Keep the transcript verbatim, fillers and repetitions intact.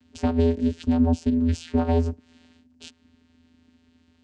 J'avais finalement c'est une Suarez.